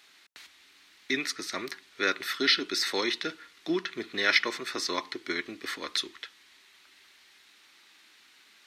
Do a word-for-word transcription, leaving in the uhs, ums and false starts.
Insgesamt werden frische bis feuchte, gut mit Nährstoffen versorgte Böden bevorzugt.